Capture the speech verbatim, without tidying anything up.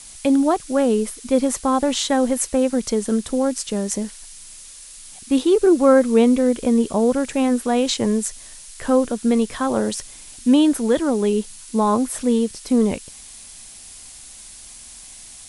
In what ways did his father show his favoritism towards Joseph? The Hebrew word rendered in the older translations, coat of many colors, means literally long-sleeved tunic.